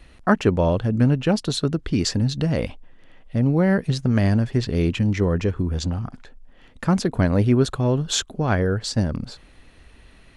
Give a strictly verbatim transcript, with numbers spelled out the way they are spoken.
Archibald had been a justice of the peace in his day, and where is the man of his age in Georgia who has not? Consequently, he was called Squire Sims.